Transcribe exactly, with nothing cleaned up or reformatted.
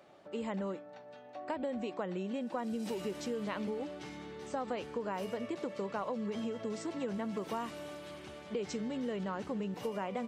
Y Hà Nội. Các đơn vị quản lý liên quan nhưng vụ việc chưa ngã ngũ. Do vậy, cô gái vẫn tiếp tục tố cáo ông Nguyễn Hữu Tú suốt nhiều năm vừa qua. Để chứng minh lời nói của mình, cô gái đăng